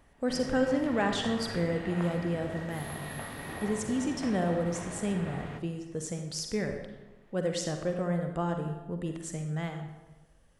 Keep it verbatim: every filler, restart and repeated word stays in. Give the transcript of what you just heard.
For supposing a rational spirit be the idea of a man, it is easy to know what is the same man, viz. the same spirit, whether separate or in a body, will be the same man.